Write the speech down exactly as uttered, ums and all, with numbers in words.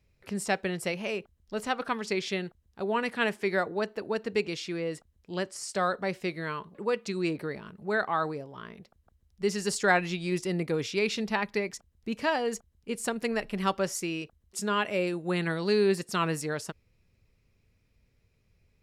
can step in and say, hey, let's have a conversation. I want to kind of figure out what the, what the big issue is. Let's start by figuring out, what do we agree on? Where are we aligned? This is a strategy used in negotiation tactics because it's something that can help us see it's not a win or lose. It's not a zero sum.